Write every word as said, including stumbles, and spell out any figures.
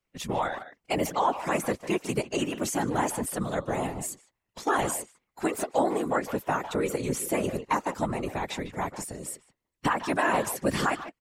more. And is all priced at fifty to eighty percent less than similar brands. Plus, Quince only works with factories that use safe and ethical manufacturing practices. Pack your bags with high...